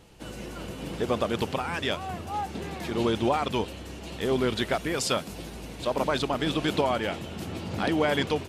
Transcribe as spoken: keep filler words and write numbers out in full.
Levantamento para a área. Tirou o Eduardo. Euler de cabeça. Sobra mais uma vez do Vitória. Aí o Wellington.